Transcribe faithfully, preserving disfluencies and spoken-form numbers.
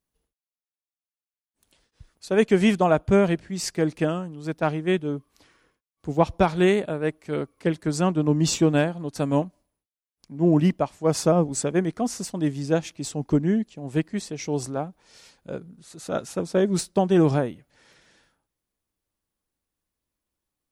Vous savez que vivre dans la peur épuise quelqu'un. Il nous est arrivé de pouvoir parler avec quelques-uns de nos missionnaires, notamment. Nous, on lit parfois ça, vous savez, mais quand ce sont des visages qui sont connus, qui ont vécu ces choses-là, euh, ça, ça, vous savez, vous tendez l'oreille.